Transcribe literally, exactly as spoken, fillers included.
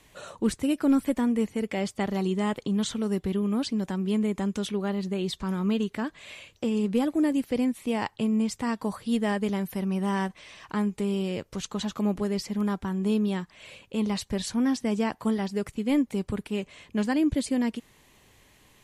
Usted que conoce tan de cerca esta realidad, y no solo de Perú, ¿no?, sino también de tantos lugares de Hispanoamérica, eh, ¿ve alguna diferencia en esta acogida de la enfermedad ante pues cosas como puede ser una pandemia en las personas de allá con las de Occidente? Porque nos da la impresión aquí